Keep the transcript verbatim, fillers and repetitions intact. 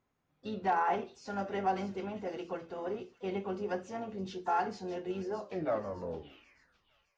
I Dai sono prevalentemente agricoltori e le coltivazioni principali sono il riso e l'analo.